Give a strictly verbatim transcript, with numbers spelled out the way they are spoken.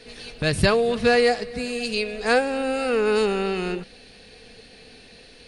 فسوف يأتيهم أنباء